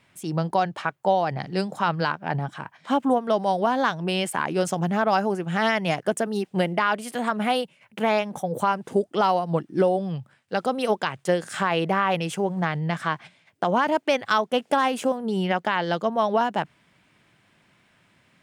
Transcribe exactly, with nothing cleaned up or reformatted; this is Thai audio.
สีมังกรพักก่อนน่ะเรื่องความรักอ่ะนะคะภาพรวมเรามองว่าหลังเมษายนสองพันห้าร้อยหกสิบห้าเนี่ยก็จะมีเหมือนดาวที่จะทำให้แรงของความทุกข์เราอ่ะหมดลงแล้วก็มีโอกาสเจอใครได้ในช่วงนั้นนะคะแต่ว่าถ้าเป็นเอาใกล้ๆช่วงนี้แล้วกันเราก็มองว่าแบบ